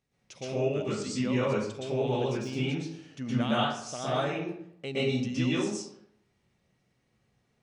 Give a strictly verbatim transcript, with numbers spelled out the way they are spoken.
told, the C E O has told all his teams, do not sign any deals